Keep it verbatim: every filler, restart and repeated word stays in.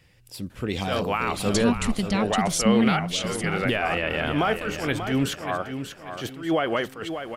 Some pretty high. Oh, wow. So good. Talked with the doctor wow. this morning. Oh, wow. So not so good as I yeah, thought. yeah, yeah. My yeah, first yeah, one is Doomscar. Doomscar. Just three white, white first.